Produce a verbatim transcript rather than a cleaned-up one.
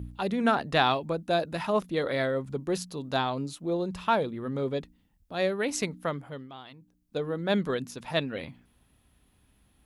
I do not doubt but that the healthier air of the Bristol Downs will entirely remove it, by erasing from her mind the remembrance of Henry.